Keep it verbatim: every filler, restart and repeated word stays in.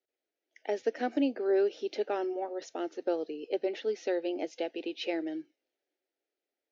As the company grew, he took on more responsibility, eventually serving as deputy chairman.